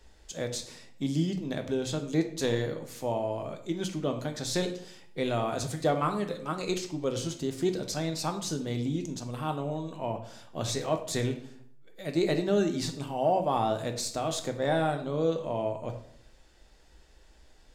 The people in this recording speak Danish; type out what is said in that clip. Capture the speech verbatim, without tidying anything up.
at eliten er blevet sådan lidt øh, for indesluttet omkring sig selv, eller altså fordi der er mange, mange age-grupper, der synes, det er fedt at træne samtidig med eliten, så man har nogen at, at se op til. Er det, er det noget, I sådan har overvejet, at der også skal være noget at, at